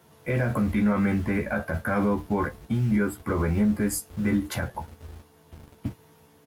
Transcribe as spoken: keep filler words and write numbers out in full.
Era continuamente atacado por indios provenientes del Chaco.